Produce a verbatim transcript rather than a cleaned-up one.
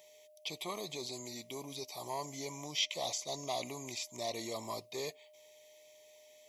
چطور اجازه میدی دو روز تمام یه موش که اصلا معلوم نیست نره یا ماده